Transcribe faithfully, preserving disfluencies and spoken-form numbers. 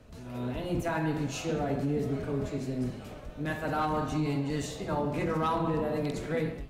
Uh, anytime you can share ideas with coaches and methodology and just, you know, get around it, I think it's great.